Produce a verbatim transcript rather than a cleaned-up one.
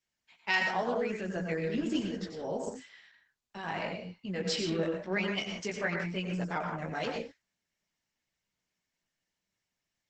and all the reasons that they're using the tools, uh, you know, to bring different things about in their life.